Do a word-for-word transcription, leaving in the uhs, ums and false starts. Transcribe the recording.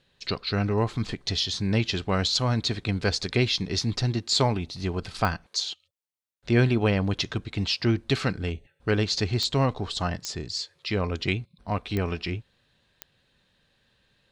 structure and are often fictitious in nature, whereas scientific investigation is intended solely to deal with the facts. The only way in which it could be construed differently relates to historical sciences, geology, archaeology,